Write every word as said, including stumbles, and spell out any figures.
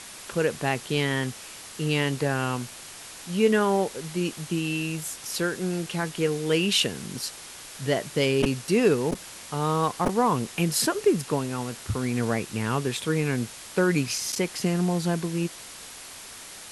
put it back in. And, um, you know, the these certain calculations that they do uh, are wrong. And something's going on with Purina right now. There's three hundred thirty-six animals, I believe,